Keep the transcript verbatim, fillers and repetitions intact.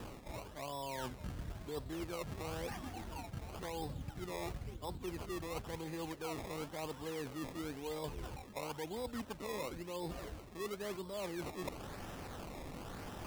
Um, they're big up front. So, you know, I'm pretty sure they'll come in here with those same kind of players this year as well. Uh, but we'll be prepared, you know. It really doesn't matter. It's just,